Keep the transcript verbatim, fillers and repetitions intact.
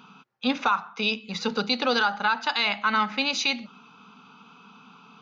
Infatti, il sottotitolo della traccia è "An Unfinished..."